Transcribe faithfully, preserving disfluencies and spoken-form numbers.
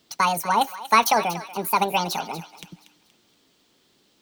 by his wife, five children, and seven grandchildren.